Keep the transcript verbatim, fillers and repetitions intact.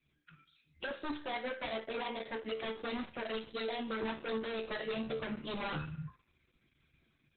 Es usado para todas las aplicaciones que requieran de una fuente de corriente continua.